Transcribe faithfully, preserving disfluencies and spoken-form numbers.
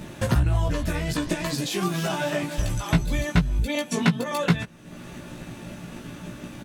I know the things, the things that you like. I whip, whip, I'm rolling.